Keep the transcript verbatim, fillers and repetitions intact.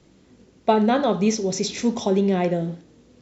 but none of this was his true calling either